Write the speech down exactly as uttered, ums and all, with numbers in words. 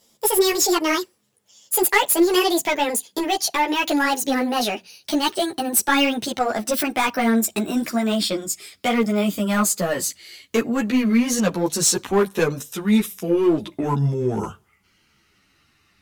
This is Naomi Shihab Nye. Since arts and humanities programs enrich our American lives beyond measure, connecting and inspiring people of different backgrounds and inclinations better than anything else does, it would be reasonable to support them threefold or more.